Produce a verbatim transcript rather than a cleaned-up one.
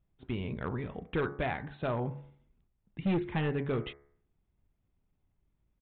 being a real dirtbag. So he is kind of the go-to